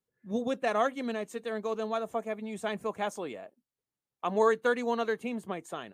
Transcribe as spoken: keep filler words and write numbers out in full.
Well, with that argument, I'd sit there and go, then why the fuck haven't you signed Phil Kessel yet? I'm worried thirty-one other teams might sign him.